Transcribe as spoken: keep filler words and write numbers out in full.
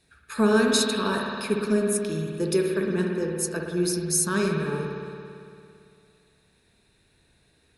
Pronge taught Kuklinski the different methods of using cyanide.